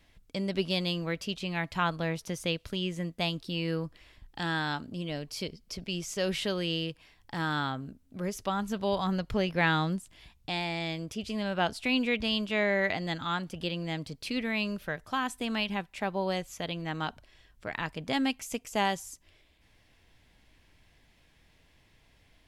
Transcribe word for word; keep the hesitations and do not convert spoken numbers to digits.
in the beginning, we're teaching our toddlers to say please and thank you, um, you know, to, to be socially um, responsible on the playgrounds, and teaching them about stranger danger, and then on to getting them to tutoring for a class they might have trouble with, setting them up for academic success.